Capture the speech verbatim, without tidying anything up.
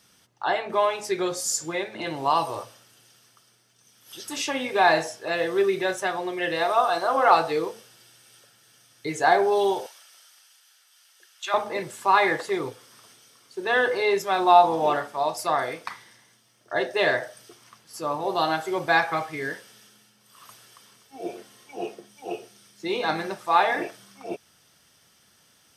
I am going to go swim in lava. Just to show you guys that it really does have unlimited ammo. And then what I'll do is I will jump in fire too. So there is my lava waterfall. Sorry. Right there. So hold on. I have to go back up here. See? I'm in the fire.